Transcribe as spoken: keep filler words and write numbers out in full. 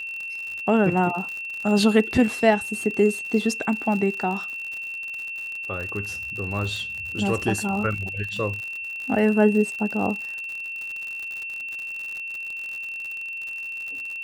Oh là là. Ah, j'aurais pu le faire si c'était c'était juste un point d'écart. Bah écoute, dommage. Je Ouais, dois c'est te pas laisser grave. vraiment. Allez, ciao. Ouais, vas-y, c'est pas grave.